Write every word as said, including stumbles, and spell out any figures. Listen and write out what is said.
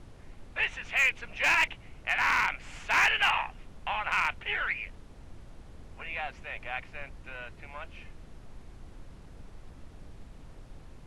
This is Handsome Jack, and I'm signing off on Hyperion. What do you guys think? Accent uh, too much?